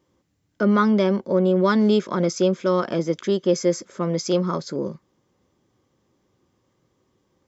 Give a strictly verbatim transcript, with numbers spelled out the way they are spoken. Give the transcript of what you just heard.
among them only one lived on the same floor as the three cases from the same household